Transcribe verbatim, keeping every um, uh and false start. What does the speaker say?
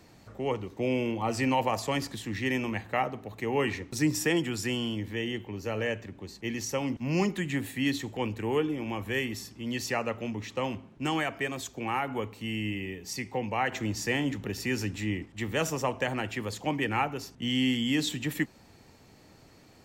De acordo com as inovações que surgirem no mercado, porque hoje os incêndios em veículos elétricos, eles são muito difícil o controle. Uma vez iniciada a combustão, não é apenas com água que se combate o incêndio, precisa de diversas alternativas combinadas e isso dificulta